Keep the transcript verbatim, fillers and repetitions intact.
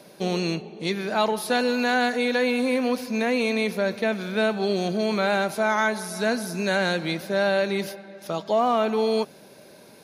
إذ أرسلنا إليهم اثنين فكذبوهما فعززنا بثالث فقالوا